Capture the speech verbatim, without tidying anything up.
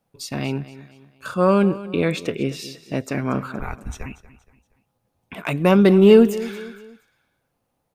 zijn. Gewoon eerste is het er mogen laten zijn. Ja, ik ben benieuwd